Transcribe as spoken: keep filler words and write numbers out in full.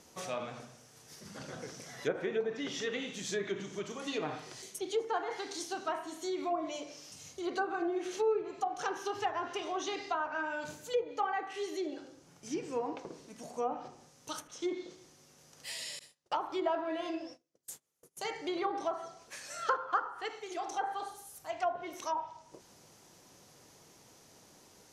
Femme. Tu as fait le bêtise, chérie, tu sais que tout peut tout redire. Si tu savais ce qui se passe ici, Yvon, il est... il est devenu fou, il est en train de se faire interroger par un flic dans la cuisine. Yvon? Mais pourquoi? Parce qu'il... Parce qu'il a volé sept millions trois cent cinquante mille francs.